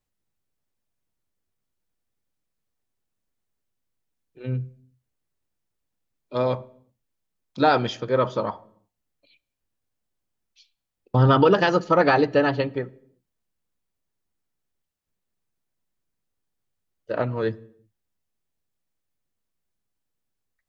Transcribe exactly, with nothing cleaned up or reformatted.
مم. اه، لا مش فاكرها بصراحة. ما انا بقول لك عايز اتفرج عليه تاني عشان كده. ده انه ايه؟